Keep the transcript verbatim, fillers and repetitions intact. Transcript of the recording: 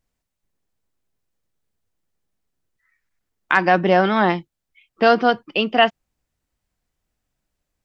A Gabriel não é. Então eu tô entre as